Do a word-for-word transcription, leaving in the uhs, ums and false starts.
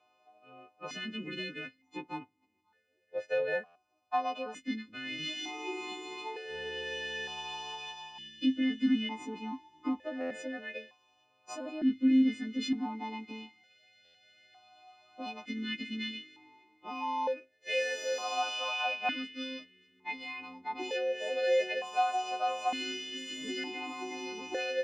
సూర్యం గొప్ప మనసుల వాడు. సూర్యం ఇప్పుడు మీరు సంతోషంగా ఉండాలంటే నేను మాట వినాలి.